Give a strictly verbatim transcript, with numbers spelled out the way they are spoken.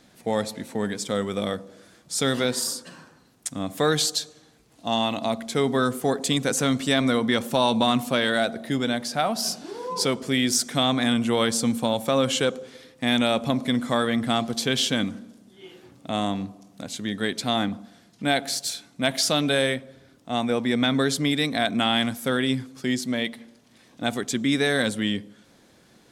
for us before we get started with our service. Uh, first, on October fourteenth at seven p.m., there will be a fall bonfire at the Kubinex House. So please come and enjoy some fall fellowship and a pumpkin carving competition. Um, that should be a great time. Next, next Sunday, um, there will be a members meeting at nine thirty. Please make an effort to be there as we